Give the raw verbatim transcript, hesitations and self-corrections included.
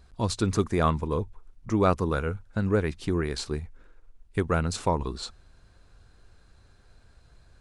Austin took the envelope, drew out the letter, and read it curiously. It ran as follows.